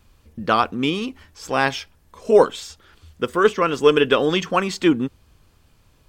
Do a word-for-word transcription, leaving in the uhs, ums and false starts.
dot me slash course. The first run is limited to only twenty students.